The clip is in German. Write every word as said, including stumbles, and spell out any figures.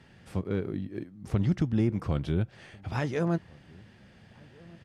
von, äh, von YouTube leben konnte, da war ich irgendwann